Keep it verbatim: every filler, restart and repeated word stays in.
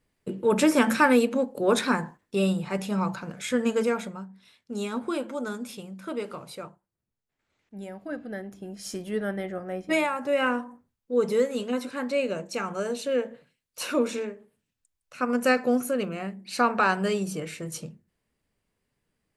我之前看了一部国产电影，还挺好看的，是那个叫什么《年会不能停》，特别搞笑。年会不能停，喜剧的那种类型的。对呀，对呀，我觉得你应该去看这个，讲的是就是他们在公司里面上班的一些事情。